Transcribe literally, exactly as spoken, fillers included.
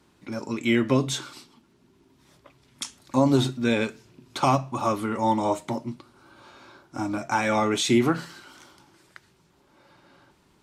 little earbuds. On the, the top we have your on off button and an I R receiver.